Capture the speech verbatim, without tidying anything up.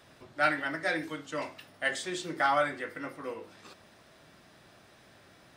దానికి వెనక ఇంకొంచెం ఎక్స్టెన్షన్ కావాలని చెప్పినప్పుడు